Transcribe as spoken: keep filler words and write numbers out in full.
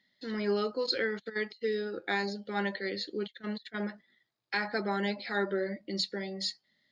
Only locals are referred to as "Bonnickers", which comes from Accabonock Harbour in Springs.